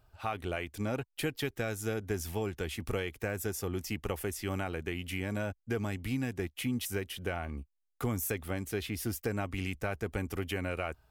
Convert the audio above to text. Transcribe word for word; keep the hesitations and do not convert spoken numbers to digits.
Hagleitner cercetează, dezvoltă și proiectează soluții profesionale de igienă de mai bine de cincizeci de ani. Consecvență și sustenabilitate pentru generații.